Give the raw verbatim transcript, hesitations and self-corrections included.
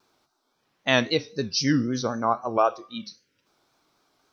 And if the Jews are not allowed to eat